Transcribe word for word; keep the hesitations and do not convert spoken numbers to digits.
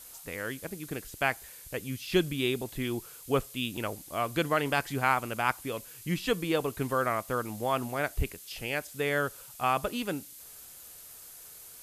there. I think you can expect that you should be able to, with the, you know, uh, good running backs you have in the backfield, you should be able to convert on a third and one. Why not take a chance there? Uh, but even